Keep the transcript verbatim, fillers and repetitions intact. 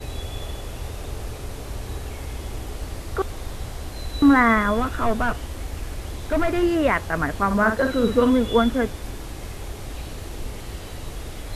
แล้วว่าเขาแบบก็ไม่ได้เหยียดแต่หมายความว่าก็คือช่วงหนึ่งอ้วนเคย